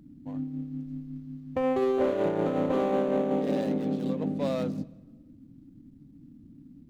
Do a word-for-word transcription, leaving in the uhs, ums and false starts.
Yeah, it gives you a little fuzz.